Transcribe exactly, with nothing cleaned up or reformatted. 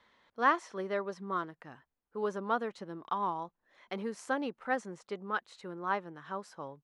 Lastly, there was Monica, who was a mother to them all, and whose sunny presence did much to enliven the household.